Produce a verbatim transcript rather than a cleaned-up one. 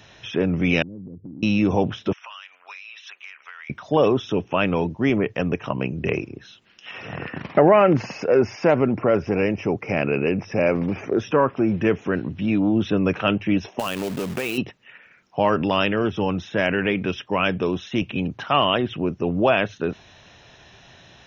in Vienna, the E U hopes to find ways to get very close to a final agreement in the coming days. Iran's uh, seven presidential candidates have starkly different views in the country's final debate. Hardliners on Saturday described those seeking ties with the West as